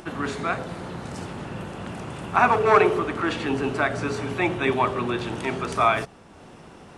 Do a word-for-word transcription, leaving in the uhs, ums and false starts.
Respect. I have a warning for the Christians in Texas who think they want religion emphasized.